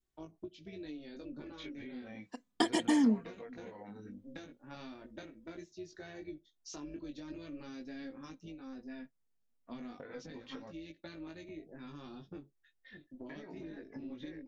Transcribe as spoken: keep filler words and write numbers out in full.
और कुछ भी नहीं है, एकदम घना कुछ भी अंधेरा है। नहीं, जस्ट सौंठ बट डर, डर, हाँ, डर डर इस चीज का है कि सामने कोई जानवर ना आ जाए, हाथी ना आ जाए। और अरे ऐसे पूछो मत। हाथी एक पैर मारेगी, हाँ। नहीं बहुत ही मुझे मुझे मुझे